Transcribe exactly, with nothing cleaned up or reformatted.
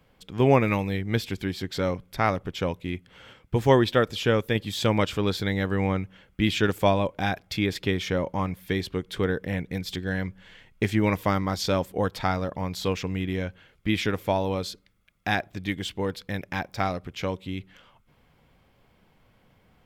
the one and only Mister three sixty, Tyler Pacholke. Before we start the show, thank you so much for listening, everyone. Be sure to follow at T S K Show on Facebook, Twitter, and Instagram. If you want to find myself or Tyler on social media, be sure to follow us at The Duke of Sports and at Tyler Pacholke.